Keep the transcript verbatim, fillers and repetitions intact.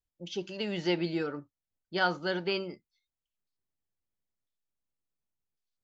bir şekilde yüzebiliyorum. Yazları den